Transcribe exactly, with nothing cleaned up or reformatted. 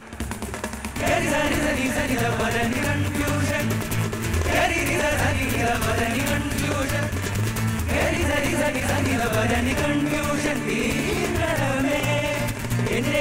confusion.